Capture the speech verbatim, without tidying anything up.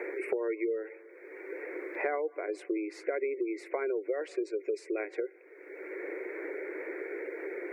for your help as we study these final verses of this letter.